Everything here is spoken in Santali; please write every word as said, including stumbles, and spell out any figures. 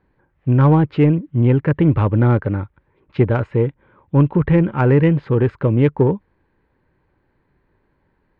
ᱱᱟᱣᱟ ᱪᱮᱱ ᱧᱮᱞ ᱠᱟᱛᱮᱧ ᱵᱷᱟᱵᱽᱱᱟ ᱟᱠᱟᱱᱟ, ᱪᱮᱫᱟᱜ ᱥᱮ ᱩᱱᱠᱩ ᱴᱷᱮᱱ ᱟᱞᱮᱨᱮᱱ ᱥᱚᱨᱮᱥ ᱠᱟᱹᱢᱤᱭᱟᱹ ᱠᱚ